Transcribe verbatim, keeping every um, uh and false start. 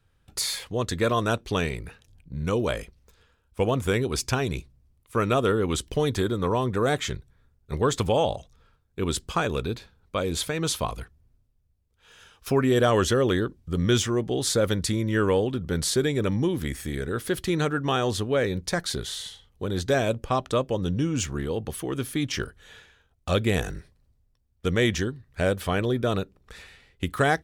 Want to get on that plane? No way. For one thing, it was tiny. For another, it was pointed in the wrong direction. And worst of all, it was piloted by his famous father. Forty-eight hours earlier, the miserable seventeen-year-old had been sitting in a movie theater fifteen hundred miles away in Texas when his dad popped up on the newsreel before the feature. Again. The major had finally done it. He cracked